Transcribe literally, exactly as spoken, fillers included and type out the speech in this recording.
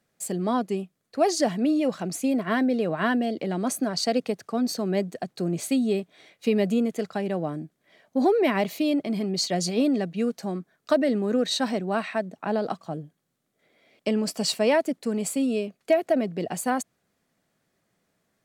الماضي توجه مئة وخمسين عاملة وعامل إلى مصنع شركة كونسوميد التونسية في مدينة القيروان، وهم عارفين إنهم مش راجعين لبيوتهم قبل مرور شهر واحد على الأقل. المستشفيات التونسية تعتمد بالأساس